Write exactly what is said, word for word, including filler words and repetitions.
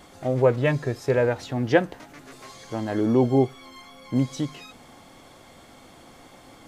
On voit bien que c'est la version Jump. Là, on a le logo mythique